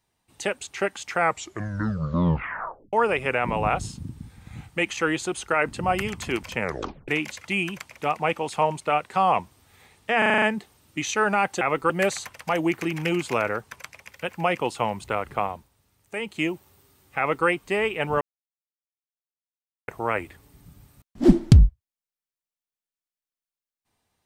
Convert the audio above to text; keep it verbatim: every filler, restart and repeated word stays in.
tips, tricks, traps, and news, or they hit M L S, make sure you subscribe to my YouTube channel at h d dot michaels homes dot com. And be sure not to have a miss my weekly newsletter at michaels homes dot com. Thank you. Have a great day and remember right.